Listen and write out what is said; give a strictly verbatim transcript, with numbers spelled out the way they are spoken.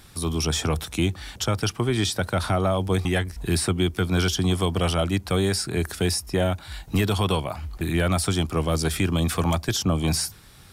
Za duże środki. Trzeba też powiedzieć, taka hala, bo jak sobie pewne rzeczy nie wyobrażali, to jest kwestia niedochodowa. Ja na co dzień prowadzę firmę informatyczną, więc